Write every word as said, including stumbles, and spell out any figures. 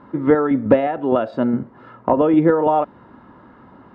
very bad lesson. Although you hear a lot of